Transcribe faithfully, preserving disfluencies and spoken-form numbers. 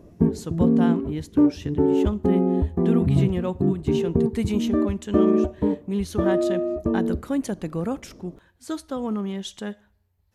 Sobota, jest to już siedemdziesiąty drugi dzień roku, dziesiąty tydzień się kończy nam już, mili słuchacze, a do końca tego roczku zostało nam jeszcze